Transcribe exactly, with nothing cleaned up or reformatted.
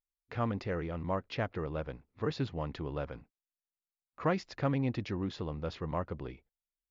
Commentary on Mark chapter eleven, verses one to eleven. Christ's coming into Jerusalem thus remarkably.